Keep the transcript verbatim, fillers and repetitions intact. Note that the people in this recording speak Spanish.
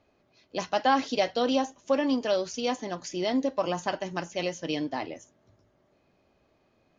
Las patadas giratorias fueron introducidas en Occidente por las artes marciales orientales.